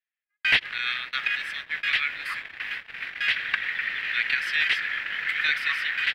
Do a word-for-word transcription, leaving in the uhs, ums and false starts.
Euh, on a redescendu pas mal de sang. La cassette, plus accessible.